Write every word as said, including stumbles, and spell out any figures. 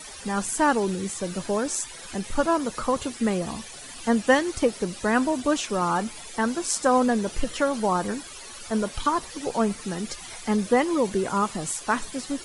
"Now saddle me," said the horse, "and put on the coat of mail, and then take the bramble bush rod, and the stone, and the pitcher of water, and the pot of ointment, and then we'll be off as fast as we